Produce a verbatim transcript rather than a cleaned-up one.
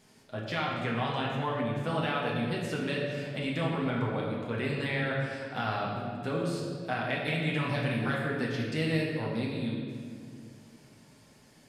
a job. You get an online form and you fill it out and you hit submit and you don't remember what you put in there. Um, those uh, and, and you don't have any record that you did it, or maybe you